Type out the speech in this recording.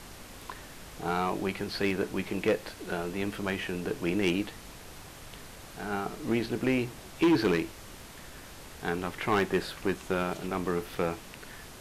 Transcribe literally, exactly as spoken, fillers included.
uh, we can see that we can get uh, the information that we need uh, reasonably easily. And I've tried this with uh, a number of uh,